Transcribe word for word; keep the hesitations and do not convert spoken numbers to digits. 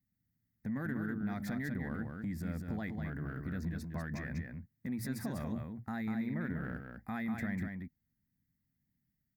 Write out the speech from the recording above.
The murderer knocks on your door. He's a polite murderer. He doesn't just barge in. And he says, hello, I am a murderer. I am trying to...